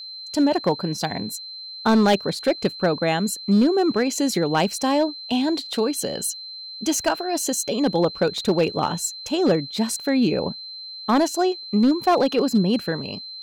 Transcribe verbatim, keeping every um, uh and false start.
to medical concerns. Unlike restrictive programs, Noom embraces your lifestyle and choices. Discover a sustainable approach to weight loss, tailored just for you. Honestly, Noom felt like it was made for me.